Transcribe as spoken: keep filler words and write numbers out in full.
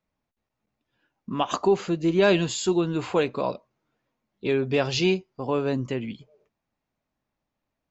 Marcof délia une seconde fois les cordes, et le berger revint à lui.